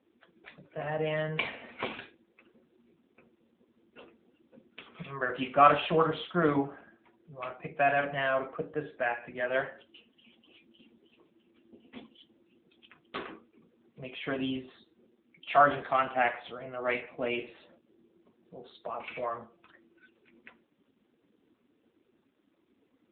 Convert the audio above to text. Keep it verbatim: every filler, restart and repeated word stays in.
Put that in. Remember, if you've got a shorter screw, you want to pick that out now to put this back together. Make sure these charging contacts are in the right place. Little spot for them.